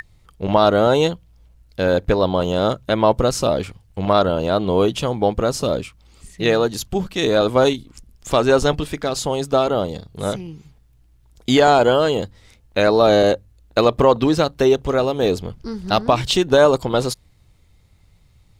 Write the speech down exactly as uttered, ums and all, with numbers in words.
Uma aranha é, pela manhã é mau presságio. Uma aranha à noite é um bom presságio. Sim. E aí ela diz, por quê? Ela vai fazer as amplificações da aranha, né? Sim. E a aranha, ela, é, ela produz a teia por ela mesma. Uhum. A partir dela começa a